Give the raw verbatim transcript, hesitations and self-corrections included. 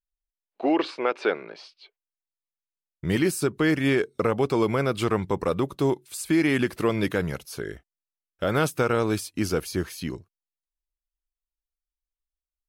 Курс на ценность. Мелисса Перри работала менеджером по продукту в сфере электронной коммерции. Она старалась изо всех сил.